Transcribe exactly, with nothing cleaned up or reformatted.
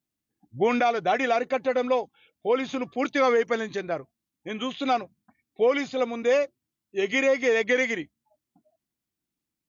గూండాల దాడిలు అరికట్టడంలో పోలీసులు పూర్తిగా వైఫల్యం చెందారు. నేను చూస్తున్నాను పోలీసుల ముందే ఎగిరెగి ఎగిరెగిరి